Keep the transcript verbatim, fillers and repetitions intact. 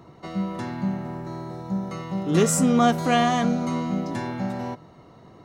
Listen, my friend,